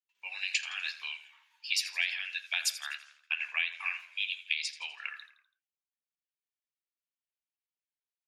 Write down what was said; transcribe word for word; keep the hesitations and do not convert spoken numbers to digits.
Born in Johannesburg, he's a right-handed batsman and a right-arm medium-pace bowler.